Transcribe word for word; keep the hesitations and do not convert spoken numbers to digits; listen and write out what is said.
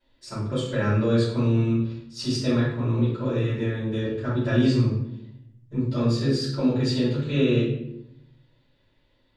están prosperando es con un sistema económico de, de vender capitalismo. Entonces, como que siento que